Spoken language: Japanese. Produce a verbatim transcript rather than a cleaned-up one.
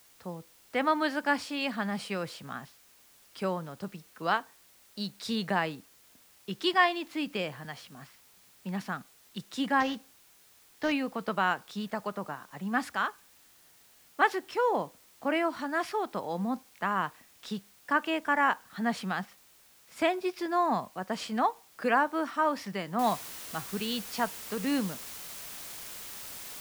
とっても難しい話をします。今日のトピックは生きがい。生きがいについて話します。皆さん、生きがいという言葉聞いたことがありますか？まず今日これを話そうと思ったきっかけから話します。先日の私のクラブハウスでの、まあ、フリーチャットルーム、